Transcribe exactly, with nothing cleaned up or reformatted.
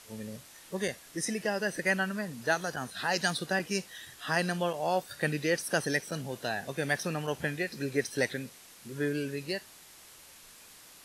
वो मिलेगा। Okay okay, इसीलिए क्या होता है सेकेंड राउंड में ज़्यादा चांस हाई चांस होता है कि हाई नंबर ऑफ कैंडिडेट्स का सिलेक्शन होता है। Okay maximum number of candidates will get selected will will get